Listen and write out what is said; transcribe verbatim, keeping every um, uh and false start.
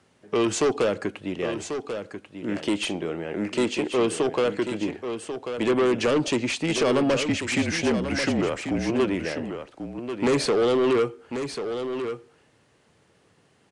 Ölse o kadar kötü değil yani. Ölse o kadar kötü değil. Ülke yani. için diyorum yani. Ülke, ülke için, için ölse o kadar yani. kötü değil. Ölse o kadar bir de böyle can çekiştiği için adam başka hiçbir şey düşünemiyor. Düşünmüyor artık. Umurunda değil yani. Neyse olan oluyor. Neyse olan oluyor.